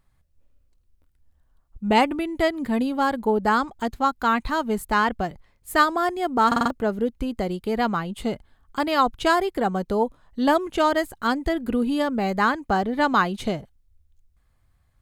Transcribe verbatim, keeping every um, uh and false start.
Badminton ઘણીવાર ગોદામ અથવા કાંઠા વિસ્તાર પર સામાન્ય બહાર પ્રવૃત્તિ તરીકે રમાય છે અને ઔપચારિક રમતો લંબચોરસ આંતરગૃહીય મેદાન પર રમાય છે.